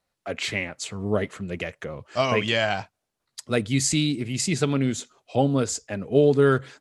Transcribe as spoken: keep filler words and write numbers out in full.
a chance right from the get-go. Oh, like, yeah. Like you see, if you see someone who's homeless and older,